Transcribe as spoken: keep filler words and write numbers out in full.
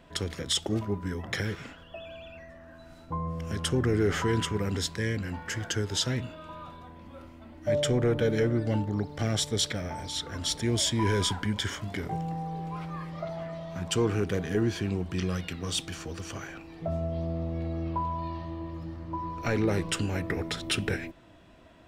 thought that school would be okay. I told her her friends would understand and treat her the same. I told her that everyone will look past the scars and still see her as a beautiful girl. I told her that everything will be like it was before the fire. I lied to my daughter today.